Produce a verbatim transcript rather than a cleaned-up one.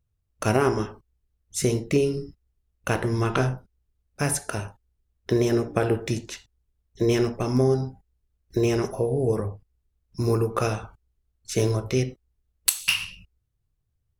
karama, cengting, kato maka, paska, nino pa lutic, nino pa mon, nino ouro, muluka, ceng otit.